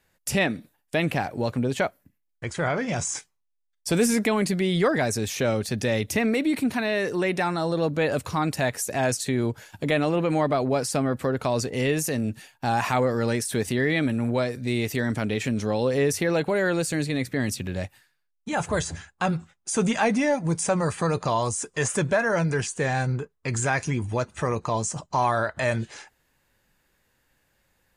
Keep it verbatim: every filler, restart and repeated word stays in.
Tim, Venkat, welcome to the show. Thanks for having us. So this is going to be your guys' show today. Tim, maybe you can kind of lay down a little bit of context as to, again, a little bit more about what Summer Protocols is and uh, how it relates to Ethereum and what the Ethereum Foundation's role is here. Like, what are our listeners going to experience here today? Yeah, of course. Um, so the idea with Summer Protocols is to better understand exactly what protocols are and